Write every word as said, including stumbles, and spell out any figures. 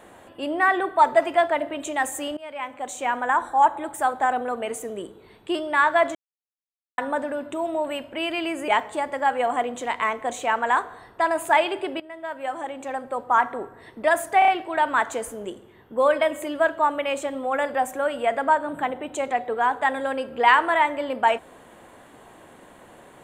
ఇన్నాళ్ళు పద్ధతిగా కనిపించిన senior anchor Shyamala hot looks అవతారంలో మెరిసింది. కింగ్ నాగార్జున మన్మధుడు టూ మూవీ ప్రీ రిలీజ్ వ్యాఖ్యాతగా వ్యవహరించిన యాంకర్ శ్యామల తన శైలికి భిన్నంగా వ్యవహరించడంతో పాటు డ్రెస్ స్టైల్ కూడా మార్చేసింది. గోల్డెన్ సిల్వర్ కాంబినేషన్ మోడల్ డ్రెస్లో ఎదభాగం కనిపించేటట్టుగా తనలోని గ్లామర్ యాంగిల్ని బయట